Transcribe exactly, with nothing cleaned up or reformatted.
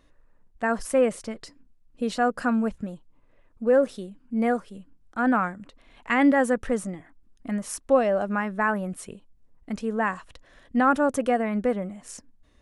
Thou sayest it, he shall come with me. Will he, nill he, unarmed, and as a prisoner, and the spoil of my valiancy. And he laughed, not altogether in bitterness,